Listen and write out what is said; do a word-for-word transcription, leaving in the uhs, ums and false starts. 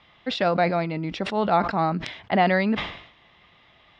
show by going to Nutrafol dot com and entering the